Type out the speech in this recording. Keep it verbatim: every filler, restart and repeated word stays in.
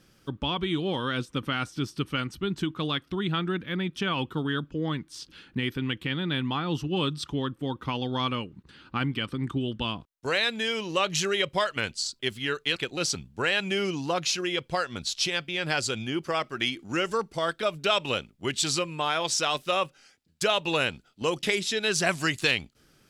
Bobby Orr as the fastest defenseman to collect three hundred N H L career points. Nathan McKinnon and Miles Wood scored for Colorado. I'm Gethin Coolbaugh. Brand new luxury apartments. If you're in it, listen, brand new luxury apartments. Champion has a new property, River Park of Dublin, which is a mile south of Dublin. Location is everything.